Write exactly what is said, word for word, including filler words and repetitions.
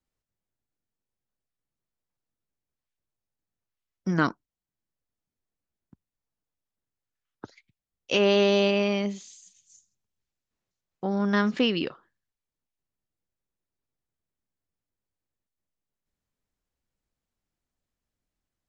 No. Es un anfibio.